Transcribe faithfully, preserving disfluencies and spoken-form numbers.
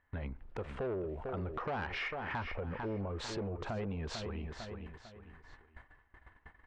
The fall and the crash happen almost simultaneously.